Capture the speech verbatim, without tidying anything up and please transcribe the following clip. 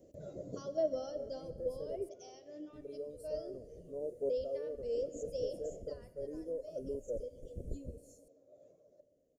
However, the World Aeronautical Database states that the runway is still in use.